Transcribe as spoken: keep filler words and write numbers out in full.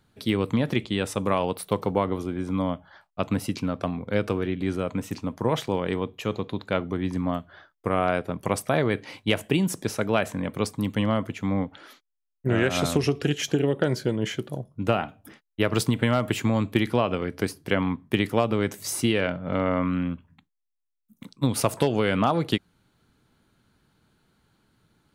Такие вот метрики я собрал, вот столько багов завезено относительно там этого релиза, относительно прошлого, и вот что-то тут как бы, видимо, про это простаивает. Я в принципе согласен, я просто не понимаю, почему... Ну, я а... сейчас уже три-четыре вакансии насчитал. Да, я просто не понимаю, почему он перекладывает, то есть прям перекладывает все эм, ну, софтовые навыки,